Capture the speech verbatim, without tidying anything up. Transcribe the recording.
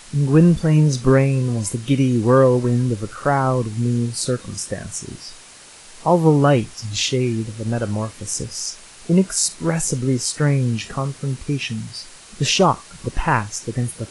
In Gwynplaine's brain was the giddy whirlwind of a crowd of new circumstances, all the light and shade of a metamorphosis, inexpressibly strange confrontations, the shock of the past against the